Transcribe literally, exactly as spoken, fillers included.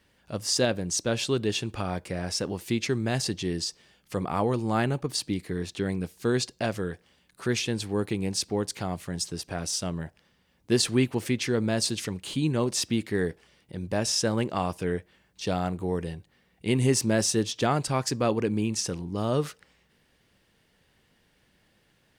of seven special edition podcasts that will feature messages from our lineup of speakers during the first ever Christians Working in Sports conference this past summer. This week will feature a message from keynote speaker and best-selling author Jon Gordon. In his message, Jon talks about what it means to love